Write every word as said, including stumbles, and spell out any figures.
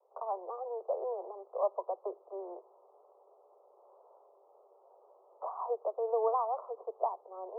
ก่อนหน้านี้ก็อื่นทำตัวปกติดีใครจะไปรู้ล่ะว่าเขาคิดแบบนั้น